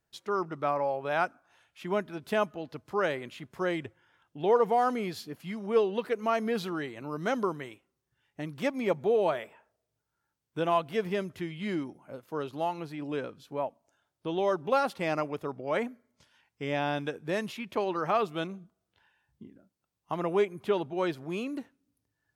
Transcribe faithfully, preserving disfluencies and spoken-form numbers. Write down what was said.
disturbed about all that. She went to the temple to pray, and she prayed, Lord of armies, if you will look at my misery and remember me and give me a boy, then I'll give him to you for as long as he lives. Well, the Lord blessed Hannah with her boy, and then she told her husband, I'm going to wait until the boy's weaned,